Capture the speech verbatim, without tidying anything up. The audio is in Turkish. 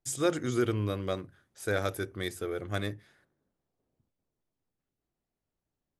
Hisler üzerinden ben seyahat etmeyi severim. Hani